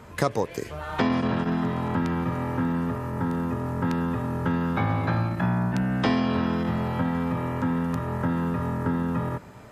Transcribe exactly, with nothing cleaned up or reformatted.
Capote.